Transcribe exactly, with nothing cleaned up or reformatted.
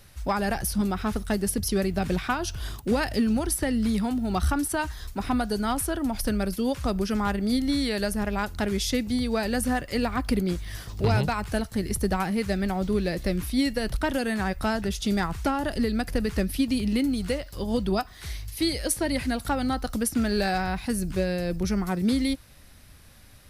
وعلى رأسهم محافظ قايد السبسي ورضا بالحاج. والمرسل ليهم هم خمسة: محمد الناصر، محسن مرزوق، بوجمعة الرميلي، الأزهر القروي الشابي والأزهر العكرمي. وبعد تلقي الاستدعاء هذا من عدول تنفيذ تقرر انعقاد اجتماع طارئ للمكتب التنفيذي للنداء غدوة. في الصريح نلقاو الناطق باسم الحزب بوجمعة الرميلي